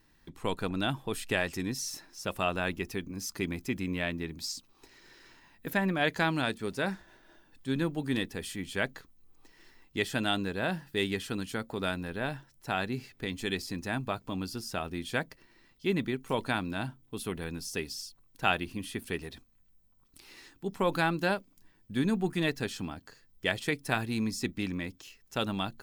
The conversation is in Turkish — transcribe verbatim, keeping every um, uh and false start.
Programına hoş geldiniz, sefalar getirdiniz kıymetli dinleyenlerimiz. Efendim Erkam Radyo'da dünü bugüne taşıyacak, yaşananlara ve yaşanacak olanlara tarih penceresinden bakmamızı sağlayacak yeni bir programla huzurlarınızdayız. Tarihin Şifreleri. Bu programda dünü bugüne taşımak, gerçek tarihimizi bilmek, tanımak,